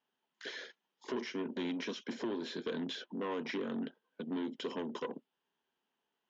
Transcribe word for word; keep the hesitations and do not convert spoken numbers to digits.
Fortunately, just before this event, Mara Jian had moved to Hong Kong.